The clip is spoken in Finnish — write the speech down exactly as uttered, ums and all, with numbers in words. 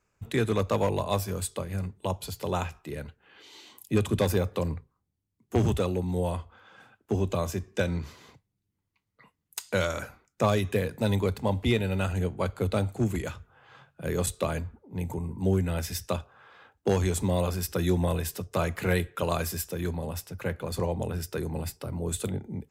tietyllä tavalla asioista ihan lapsesta lähtien. Jotkut asiat on puhutellut mua. Puhutaan sitten ää, taiteet, niin kuin, että mä oon pienenä nähnyt jo vaikka jotain kuvia ää, jostain niin kuin muinaisista pohjoismaalaisista jumalista tai kreikkalaisista jumalasta, kreikkalaisroomalaisista jumalasta tai muista, niin